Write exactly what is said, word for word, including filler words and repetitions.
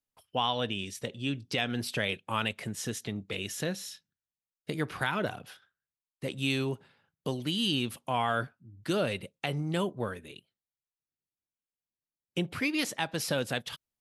qualities that you demonstrate on a consistent basis that you're proud of, that you believe are good and noteworthy? In previous episodes, I've talked